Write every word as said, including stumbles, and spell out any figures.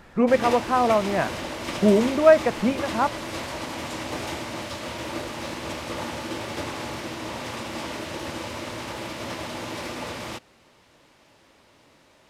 รู้ไหมครับว่าข้าวเราเนี่ยหุงด้วยกะทินะครับ